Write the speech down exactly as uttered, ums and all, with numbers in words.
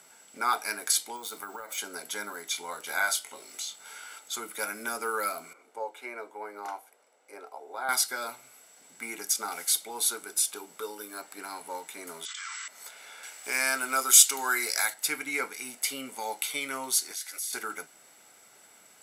not an explosive eruption that generates large ash plumes. So we've got another um, volcano going off in Alaska. Be it it's not explosive, it's still building up, you know how volcanoes. And another story, activity of eighteen volcanoes is considered a